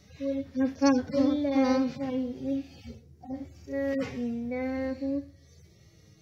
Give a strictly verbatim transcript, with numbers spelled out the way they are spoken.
إلا شيء أحصيناه